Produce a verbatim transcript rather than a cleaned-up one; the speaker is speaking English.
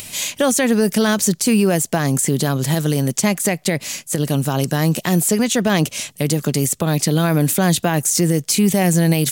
It all started with the collapse of two U S banks who dabbled heavily in the tech sector, Silicon Valley Bank and Signature Bank. Their difficulties sparked alarm and flashbacks to the two thousand eight